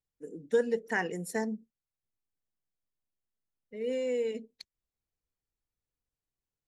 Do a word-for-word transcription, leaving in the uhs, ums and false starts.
الظل بتاع الإنسان. ايه؟